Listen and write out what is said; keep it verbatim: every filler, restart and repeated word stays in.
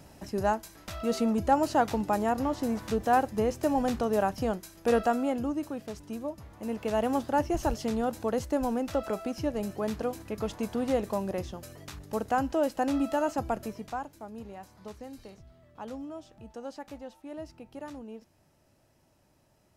la ciudad y os invitamos a acompañarnos y disfrutar de este momento de oración, pero también lúdico y festivo, en el que daremos gracias al Señor por este momento propicio de encuentro que constituye el Congreso. Por tanto, están invitadas a participar familias, docentes, alumnos y todos aquellos fieles que quieran unirse